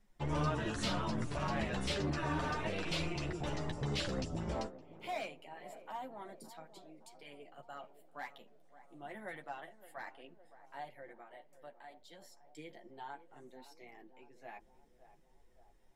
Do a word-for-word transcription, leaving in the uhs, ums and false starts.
Water's on fire tonight. Hey guys, I wanted to talk to you today about fracking. You might have heard about it, fracking. I had heard about it, but I just did not understand exactly.